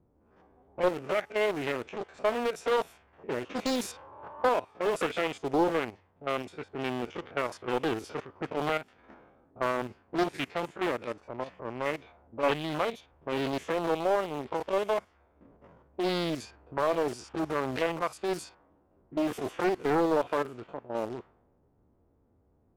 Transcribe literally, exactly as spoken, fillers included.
Over the back there we have a chook sunning itself, yeah, chookies. Oh, I also changed the watering um, system in the chook house, but I'll do a separate clip on that. Um, Wilty Comfrey, I dug some up for a mate, but a new mate, maybe a new friend online and popped over. These tomatoes are still going gangbusters, beautiful fruit, they're all off over the top. Oh, look.